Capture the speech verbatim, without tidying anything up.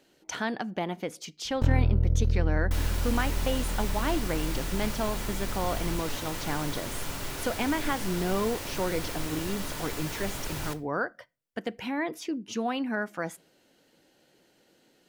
ton of benefits to children in particular who might face a wide range of mental, physical, and emotional challenges. So Emma has no shortage of leads or interest in her work, but the parents who join her for a